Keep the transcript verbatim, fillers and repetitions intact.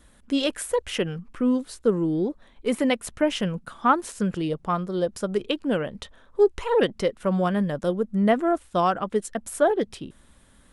The exception proves the rule is an expression constantly upon the lips of the ignorant, who parrot it from one another with never a thought of its absurdity.